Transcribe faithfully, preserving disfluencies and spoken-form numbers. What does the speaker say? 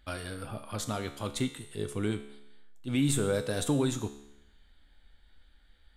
har snakket praktikforløb, det viser jo, at der er stor risiko.